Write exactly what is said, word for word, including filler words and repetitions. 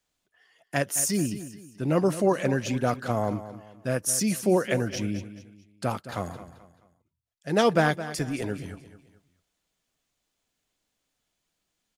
at C, the number four energy dot com. That's C four energy dot com. And now back to the interview.